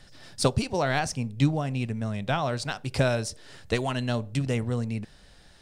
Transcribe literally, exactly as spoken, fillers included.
So people are asking, do I need a million dollars? Not because they want to know, do they really need